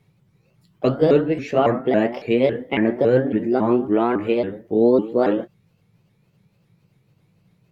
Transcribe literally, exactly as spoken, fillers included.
A girl with short black hair and a girl with long blonde hair pose while